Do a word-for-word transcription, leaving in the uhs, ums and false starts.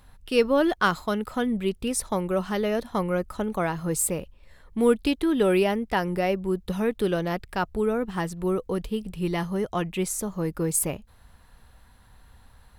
কেৱল আসনখন ব্ৰিটিছ সংগ্ৰহালয়ত সংৰক্ষণ কৰা হৈছে, মূৰ্তিটো লৰিয়ান টাঙ্গাই বুদ্ধৰ তুলনাত কাপোৰৰ ভাঁজবোৰ অধিক ঢিলা হৈ অদৃশ্য হৈ গৈছে।